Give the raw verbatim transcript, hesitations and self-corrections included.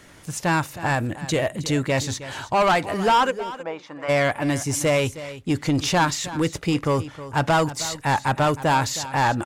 The staff um, do, do get it. All right, a lot of information there, and as you say, you can chat with people about uh, about that um,